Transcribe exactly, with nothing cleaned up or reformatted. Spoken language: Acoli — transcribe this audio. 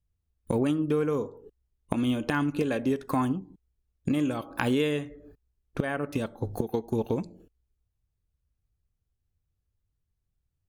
owiny dolo omiyo tam ki ladit kony ni lok aye twero tyeko kuko kuko.